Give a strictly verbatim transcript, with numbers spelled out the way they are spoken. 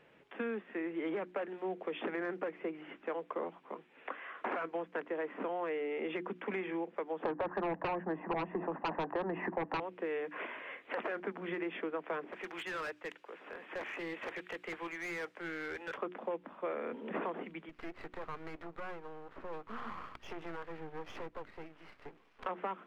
Il n'y a pas de mots, quoi. Je savais même pas que ça existait encore, quoi. Enfin bon, c'est intéressant et, et j'écoute tous les jours. Enfin bon, ça fait pas très longtemps que je me suis branchée sur France Inter, mais je suis contente et ça fait un peu bouger les choses. Enfin, ça fait bouger dans la tête, quoi. Ça, ça fait, ça fait peut-être évoluer un peu notre propre euh, sensibilité, et cetera. Mais Dubaï, non, ça, oh, j'ai, j'ai, je, je savais pas que ça existait. Au revoir.